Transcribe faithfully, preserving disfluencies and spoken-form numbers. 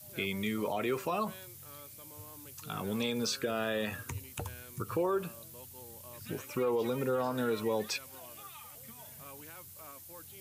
a new audio file. Uh, we'll name this guy record. We'll throw a limiter on there as well too.